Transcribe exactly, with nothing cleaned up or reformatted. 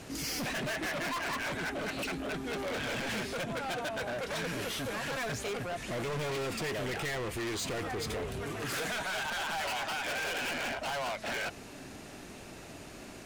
I don't have enough tape on the camera for you to start this time. I won't.